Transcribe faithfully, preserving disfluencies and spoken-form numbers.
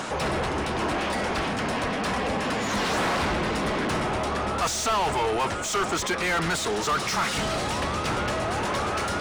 A salvo of surface-to-air missiles are tracking them.